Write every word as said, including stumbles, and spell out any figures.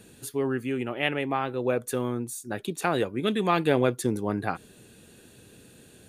we'll review, you know, anime, manga, webtoons. And I keep telling y'all, we're gonna do manga and webtoons one time.